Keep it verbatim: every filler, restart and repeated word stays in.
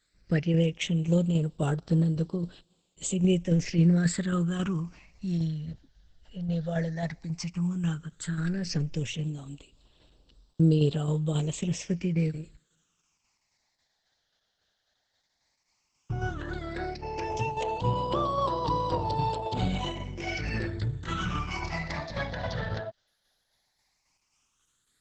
పర్యవేక్షణలో నేను పాడుతున్నందుకు సంగీతం శ్రీనివాసరావు గారు ఈ నివాళులు అర్పించటము నాకు చాలా సంతోషంగా ఉంది. మీ రావు బాలసరస్వతీదేవి.